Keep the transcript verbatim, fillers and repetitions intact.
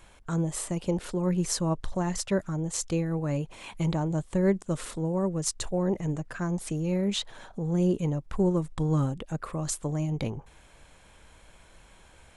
On the second floor he saw plaster on the stairway, and on the third the floor was torn and the concierge lay in a pool of blood across the landing.